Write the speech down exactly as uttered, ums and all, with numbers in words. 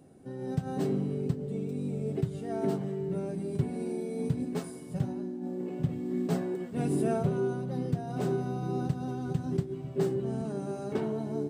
Hindi na siya mag-iisa, nasa dala.